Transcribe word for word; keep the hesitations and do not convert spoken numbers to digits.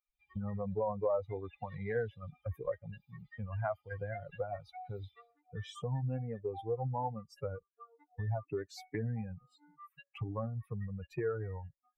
You know, I've been blowing glass over twenty years, and I'm, I feel like I'm, you know, halfway there at best, because there's so many of those little moments that we have to experience to learn from the material